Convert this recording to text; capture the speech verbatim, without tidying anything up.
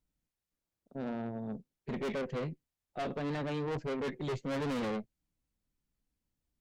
Cricketer थे, अब कहीं ना कहीं वो फेवरेट की लिस्ट में भी नहीं है।